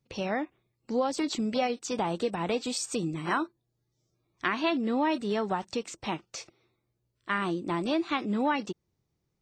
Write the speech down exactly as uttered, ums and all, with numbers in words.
Pear, 무엇을 준비할지 나에게 말해주실 수 있나요? I had no idea what to expect. I, 나는 had no idea.